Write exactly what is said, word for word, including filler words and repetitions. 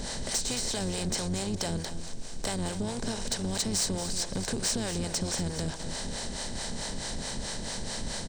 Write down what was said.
Stew slowly until nearly done. Then add one cup of tomato sauce and cook slowly until tender.